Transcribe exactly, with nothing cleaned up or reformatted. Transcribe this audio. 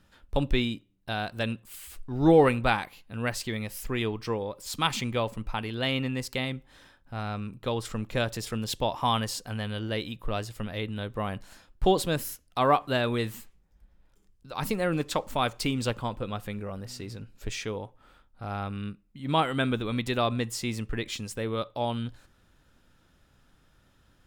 Pompey uh, then f- roaring back and rescuing a three-all draw. Smashing goal from Paddy Lane in this game. Um, goals from Curtis from the spot, Harness, and then a late equaliser from Aidan O'Brien. Portsmouth are up there with... I think they're in the top five teams I can't put my finger on this season, for sure. Um, you might remember that when we did our mid-season predictions, they were on